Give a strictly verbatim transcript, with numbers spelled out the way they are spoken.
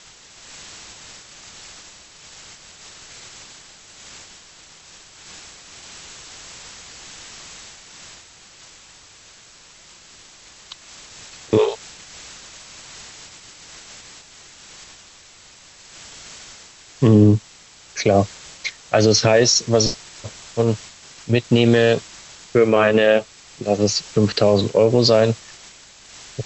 Mhm, klar. Also das heißt, was ich davon mitnehme für meine, lass es fünftausend Euro sein,